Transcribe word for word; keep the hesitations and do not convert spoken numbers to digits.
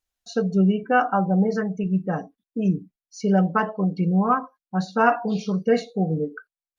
s'adjudica al de més antiguitat i, si l'empat continua, es fa un sorteig públic.